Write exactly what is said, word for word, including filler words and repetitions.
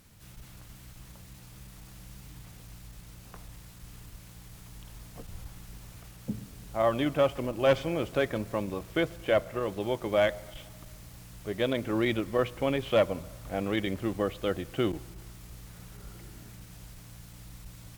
Our New Testament lesson is taken from the fifth chapter of the book of Acts, beginning to read at verse twenty-seven and reading through verse thirty-two.